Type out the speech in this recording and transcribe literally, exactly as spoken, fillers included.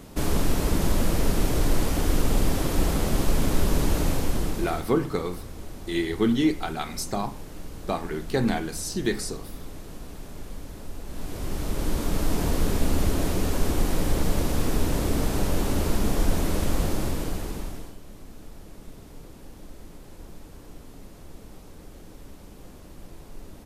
La Volkhov est reliée à la Msta par le canal Siversov.